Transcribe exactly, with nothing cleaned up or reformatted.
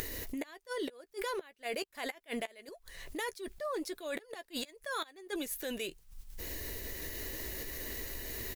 నాతో లోతుగా మాట్లాడే కళాఖండాలను నా చుట్టూ ఉంచుకోవడం నాకు ఎంతో ఆనందం ఇస్తుంది.